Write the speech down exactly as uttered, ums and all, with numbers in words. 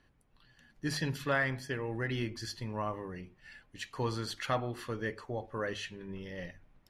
This inflames their already existing rivalry, which causes trouble for their cooperation in the air.